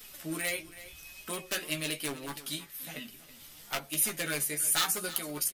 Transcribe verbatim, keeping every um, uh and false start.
पूरे total MLA के vote की वैल्यू। अब इसी तरह से सांसदों के वोट